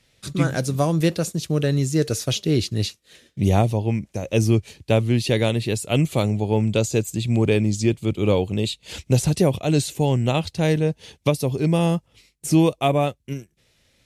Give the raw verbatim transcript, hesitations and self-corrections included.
Man, also warum wird das nicht modernisiert? Das verstehe ich nicht. Ja, warum, da, also da will ich ja gar nicht erst anfangen, warum das jetzt nicht modernisiert wird oder auch nicht. Das hat ja auch alles Vor- und Nachteile, was auch immer so, aber